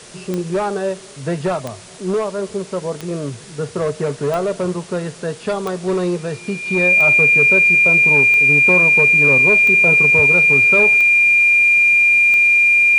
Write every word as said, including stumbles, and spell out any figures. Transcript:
și milioane degeaba. Nu avem cum să vorbim despre o cheltuială, pentru că este cea mai bună investiție a societății pentru viitorul copiilor noștri, pentru progresul său.